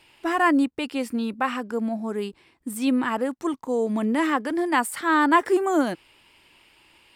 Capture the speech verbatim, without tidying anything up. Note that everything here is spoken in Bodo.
भारानि पेकेजनि बाहागो महरै जिम आरो पुलखौ मोन्नो हागोन होन्ना सानाखैमोन!